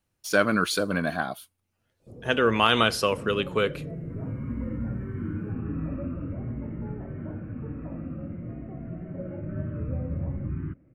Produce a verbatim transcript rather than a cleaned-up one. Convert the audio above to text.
seven or seven and a half. I had to remind myself really quick.